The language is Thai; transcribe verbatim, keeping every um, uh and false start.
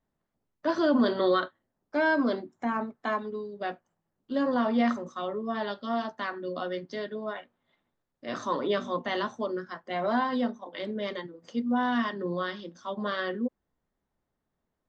ก็คือเหมือนหนูอ่ะก็เหมือนตามตามดูแบบเรื่องราวแยกของเขาด้วยแล้วก็ตามดูอเวนเจอร์ด้วยแต่ของอย่างของแต่ละคนนะคะแต่ว่าอย่างของแอนแมนอ่ะหนูคิดว่าหนูอะเห็นเขามาร่วม